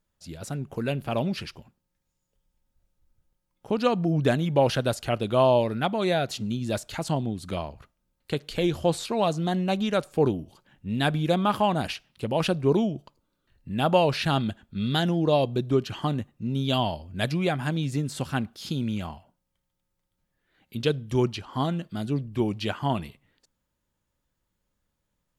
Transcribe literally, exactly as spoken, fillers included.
اصلا کلا فراموشش کن. کجا بودنی باشد از کردگار، نباید نیز از کس آموزگار. که کیخسرو از من نگیرد فروغ، نبیره مخوانش که باشد دروغ. نباشم من او را به دو جهان نیا، نجویم همی زین سخن کیمیا. اینجا دو جهان منظور دو جهانه.